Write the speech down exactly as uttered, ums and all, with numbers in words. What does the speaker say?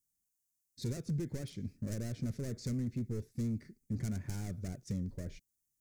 So that's a big question, right, Ash? And I feel like so many people think and kind of have that same question.